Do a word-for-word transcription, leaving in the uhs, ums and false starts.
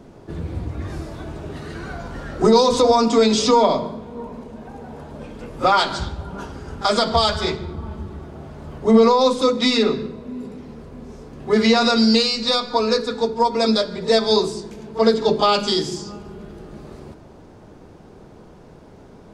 We also want to ensure that, as a party, we will also deal with the other major political problem that bedevils political parties,